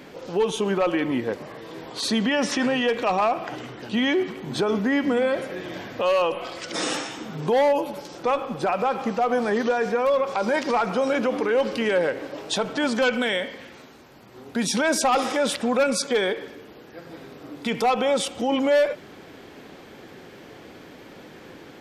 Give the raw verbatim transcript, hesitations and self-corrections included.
वो सुविधा लेनी है। सीबीएसई ने ये कहा कि जल्दी में आ, दो तक ज़्यादा किताबें नहीं लाई जाए, और अनेक राज्यों ने जो प्रयोग किए हैं, छत्तीसगढ़ ने पिछले साल के स्टूडेंट्स के किताबें स्कूल में